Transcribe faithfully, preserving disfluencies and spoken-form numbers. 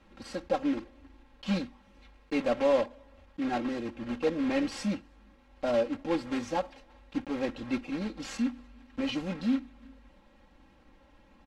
de cette armée qui est d'abord une armée républicaine, même si euh, il pose des actes qui peuvent être décriés ici, mais je vous dis,